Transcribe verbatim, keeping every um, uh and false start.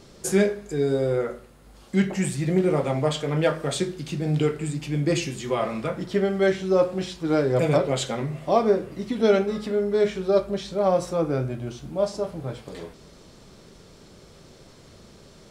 üç yüz yirmi liradan başkanım yaklaşık iki bin dört yüz iki bin beş yüz civarında. iki bin beş yüz altmış lira yapar. Evet başkanım. Abi iki dönemde iki bin beş yüz altmış lira hasılat elde ediyorsun. Masrafın kaç para oldu?